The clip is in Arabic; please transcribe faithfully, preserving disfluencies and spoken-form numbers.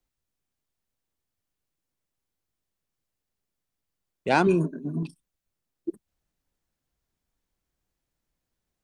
يا عم